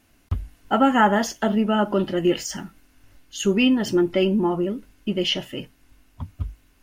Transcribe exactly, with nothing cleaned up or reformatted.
A vegades arriba a contradir-se; sovint es manté immòbil i deixa fer.